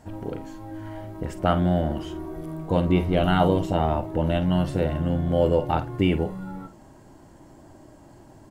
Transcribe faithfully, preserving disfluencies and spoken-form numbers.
pues estamos condicionados a ponernos en un modo activo